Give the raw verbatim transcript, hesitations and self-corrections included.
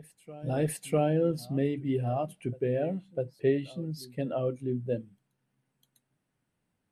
Life trials may be hard to bear, but patience can outlive them.